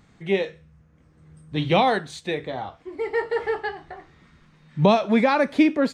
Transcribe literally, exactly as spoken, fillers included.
Get the yardstick out. But we got to keep her